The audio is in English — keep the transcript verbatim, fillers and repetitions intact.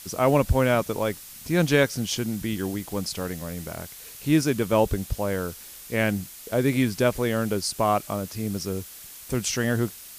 is I want to point out that, like, Deion Jackson shouldn't be your week one starting running back. He is a developing player, and I think he's definitely earned a spot on a team as a third stringer who